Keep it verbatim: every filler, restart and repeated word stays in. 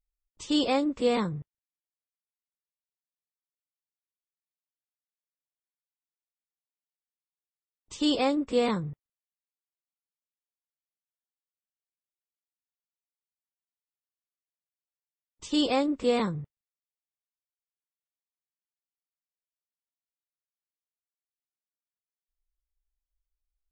天亮。天亮。天亮。